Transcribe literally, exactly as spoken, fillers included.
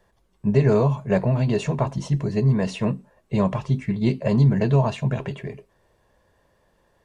Dès lors, la congrégation participe aux animations et en particulier anime l'adoration perpétuelle.